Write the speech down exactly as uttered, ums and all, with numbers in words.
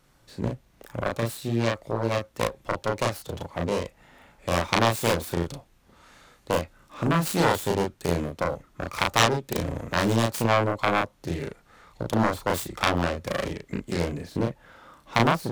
ですね。私はこうやってポッドキャストとかで、えー、話をすると。で、話をするっていうのと、まあ、語るっていうのは何が違うのかなっていうことも少し考えてはいるんですね。話す